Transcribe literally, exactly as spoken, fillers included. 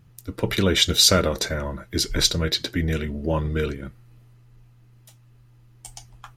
The population of Sadar town is estimated to be nearly one million.